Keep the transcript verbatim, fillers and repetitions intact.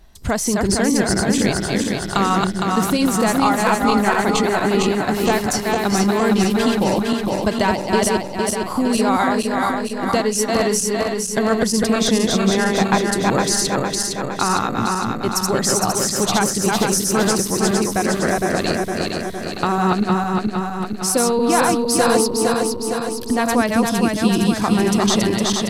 pressing concerns in our country. Um, the things that are happening in our country that may affect a minority of people, but that is who we are. That is that is a representation of America at its worst. Um, its worst self, which has to be changed first if we're going to be better for everybody. Um, um, so yeah, so, so that's why I think he, he, he caught my attention.